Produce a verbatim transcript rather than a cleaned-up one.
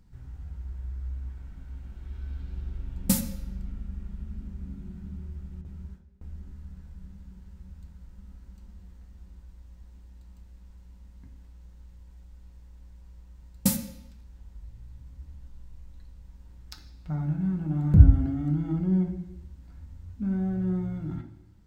Ba-na-na-na-na-na-na-na.